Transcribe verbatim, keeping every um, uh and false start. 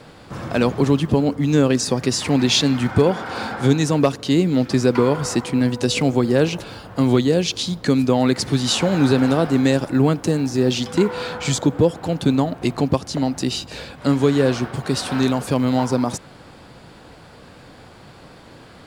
Alors aujourd'hui, pendant une heure, il sera question des chaînes du port. Venez embarquer, montez à bord, c'est une invitation au voyage. Un voyage qui, comme dans l'exposition, nous amènera des mers lointaines et agitées jusqu'aux ports contenants et compartimentés. Un voyage pour questionner l'enfermement à Marseille.